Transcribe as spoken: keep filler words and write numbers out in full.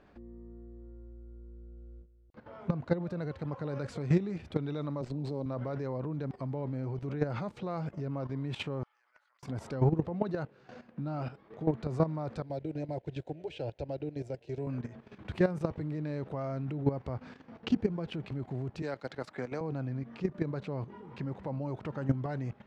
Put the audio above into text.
Na karibu tena katika makala ya Kiswahili. Tuendelea na mazungumzo na baadhi ya Warundi ambao wamehudhuria hafla ya maadhimisho hamsini na sita ya uhuru pamoja na kutazama tamaduni ama kujikumbusha tamaduni za Kirundi. Tukianza pengine kwa ndugu hapa, kipi ambacho kimekuvutia katika siku ya leo na ni kipi ambacho kimekupa moyo kutoka nyumbani